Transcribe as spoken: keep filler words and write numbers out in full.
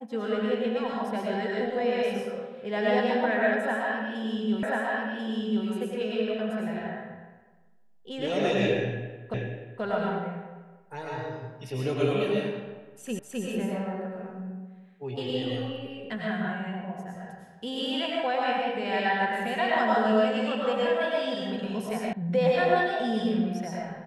Yo le dije que no, o sea, yo detuve eso. Él había comprado el examen y yo, y yo hice que lo cancelara. Y ¿De dónde era él? después, Colombia. Ah, ¿y se volvió a Colombia? Sí, sí, se devolvió a Colombia. Uy, qué lejos. Y, ajá, exacto. Y después, este, a la tercera, cuando él me dijo, déjame irme, o sea, déjame irme, o sea,